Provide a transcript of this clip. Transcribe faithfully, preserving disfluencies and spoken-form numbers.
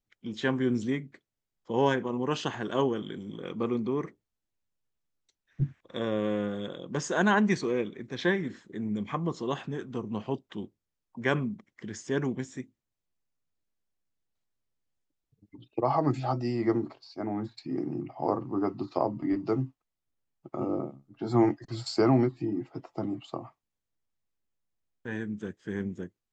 الشامبيونز ليج، فهو هيبقى المرشح الاول للبالون دور. آه بس انا عندي سؤال، انت شايف ان محمد صلاح نقدر نحطه جنب كريستيانو وميسي؟ بصراحة ما فيش حد يجي جنب كريستيانو وميسي، يعني الحوار بجد صعب جدا. آه، كريستيانو كريستيانو وميسي في حتة تانية بصراحة. فهمتك فهمتك